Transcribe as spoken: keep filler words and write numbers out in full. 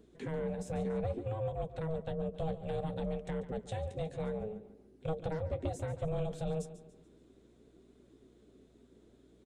ថាអ្នកស្រីអានេះនាំមកលោកត្រាំបន្តិចបន្តួចនៅរដ្ឋដែលមានការប្រជែងគ្នាខ្លាំងលោកត្រាំពិភាក្សាជាមួយលោកសាលឹង